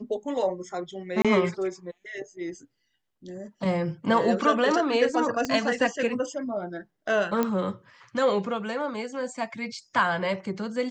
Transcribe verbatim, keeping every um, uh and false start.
um pouco longo, sabe? De um mês, uhum. dois meses, né? É, não, é, o problema já, mesmo é você acreditar. Segunda semana. Ah. Uhum. Não, o problema mesmo é se acreditar, né? Porque todos eles